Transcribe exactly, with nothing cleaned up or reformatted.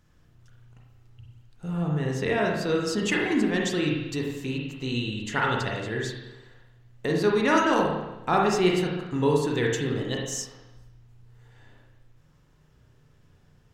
Oh, man. So, yeah, so the Centurions eventually defeat the Traumatizers. And so we don't know. Obviously, it took most of their two minutes.